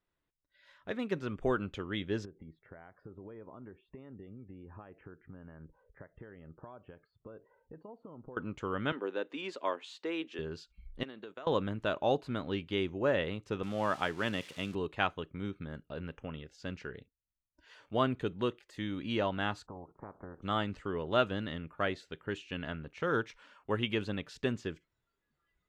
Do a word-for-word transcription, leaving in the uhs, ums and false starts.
I think it's important to revisit these tracts as a way of understanding the High Churchman and Tractarian projects, but it's also important to remember that these are stages in a development that ultimately gave way to the more irenic Anglo-Catholic movement in the twentieth century. One could look to E L Maskell chapters nine through eleven in Christ, the Christian, and the Church, where he gives an extensive